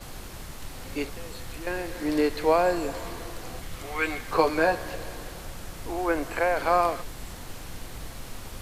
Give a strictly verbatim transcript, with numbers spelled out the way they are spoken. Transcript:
Était-ce bien une étoile ou une comète ou une très rare